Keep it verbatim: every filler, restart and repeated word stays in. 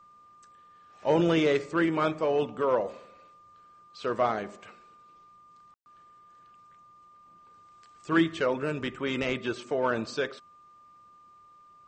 Only a three-month-old girl survived. Three children between ages four and six